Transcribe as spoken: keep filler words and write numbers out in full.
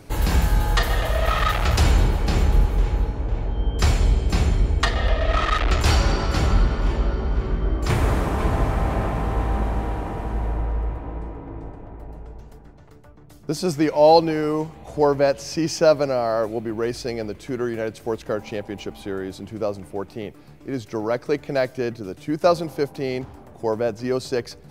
This is the all-new Corvette C seven R. We'll be racing in the Tudor United Sports Car Championship Series in two thousand fourteen. It is directly connected to the two thousand fifteen Corvette Z oh six